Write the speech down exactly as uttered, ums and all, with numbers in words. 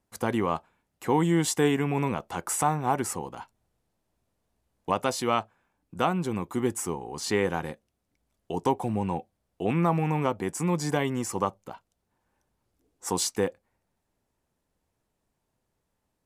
二人は共有しているものがたくさんあるそうだ。私は男女の区別を教えられ、男物、女物が別の時代に育った。そして、